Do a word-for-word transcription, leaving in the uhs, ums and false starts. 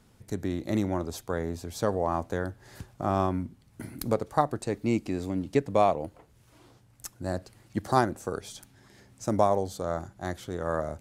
It could be any one of the sprays. There's several out there. Um, but the proper technique is when you get the bottle that you prime it first. Some bottles uh, actually are uh,